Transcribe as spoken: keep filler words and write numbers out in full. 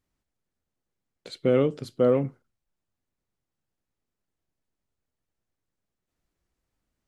Te espero, te espero.